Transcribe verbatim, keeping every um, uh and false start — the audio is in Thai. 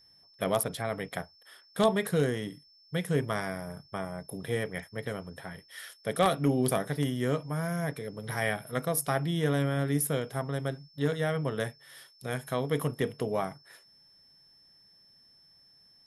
แต่ว่าสัญชาติอเมริกันก็ไม่เคยไม่เคยมามากรุงเทพไงไม่เคยมาเมืองไทยแต่ก็ดูสารคดีเยอะมากเกี่ยวกับเมืองไทยอ่ะแล้วก็สต u ดี้อะไรมารีเสิร์ชทำอะไรมาเยอะแยะไปหมดเลยนะเขาก็เป็นคนเตรียมตัว